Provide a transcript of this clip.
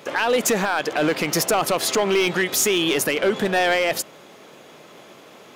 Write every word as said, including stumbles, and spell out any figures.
Al Ittihad are looking to start off strongly in Group C as they open their A F C.